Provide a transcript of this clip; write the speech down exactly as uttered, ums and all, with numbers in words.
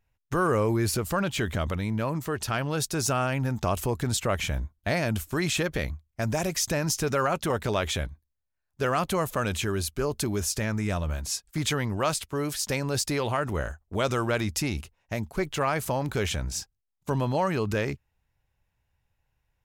Burrow is a furniture company known for timeless design and thoughtful construction, and free shipping, and that extends to their outdoor collection. Their outdoor furniture is built to withstand the elements, featuring rust-proof stainless steel hardware, weather-ready teak, and quick-dry foam cushions. For Memorial Day,